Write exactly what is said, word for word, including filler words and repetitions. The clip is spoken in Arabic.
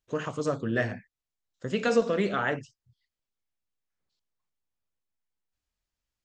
تكون حافظها كلها. ففي كذا طريقه عادي.